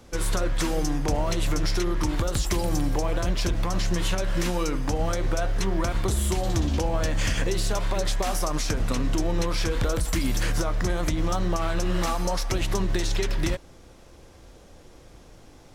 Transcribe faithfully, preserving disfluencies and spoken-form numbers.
Bist halt dumm, boy, ich wünschte du wärst stumm, boy, dein Shit punch mich halt null, boy, Battle Rap ist summ, boy, ich hab halt Spaß am Shit und du nur Shit als Beat, sag mir wie man meinen Namen ausspricht und ich geb dir